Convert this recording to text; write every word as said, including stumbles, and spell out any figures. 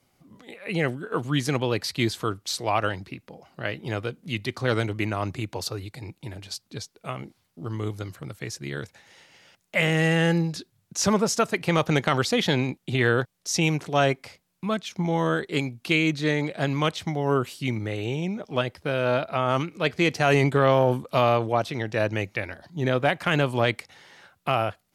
you know, a reasonable excuse for slaughtering people, right? You know, that you declare them to be non-people so you can, you know, just, just um, remove them from the face of the earth. And some of the stuff that came up in the conversation here seemed like much more engaging and much more humane, like the um, like the Italian girl uh, watching her dad make dinner. You know, that kind of like uh,